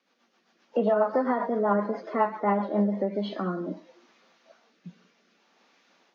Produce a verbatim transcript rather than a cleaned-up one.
It also had the largest cap badge in the British Army.